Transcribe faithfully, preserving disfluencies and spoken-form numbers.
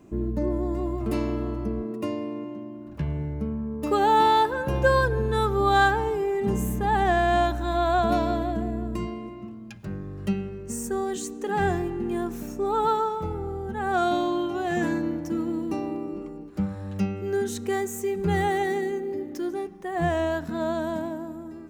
Esquecimento da terra.